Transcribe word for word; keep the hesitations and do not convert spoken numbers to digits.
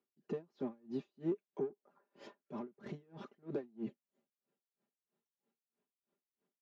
Le presbytère sera édifié au par le prieur Claude Allier.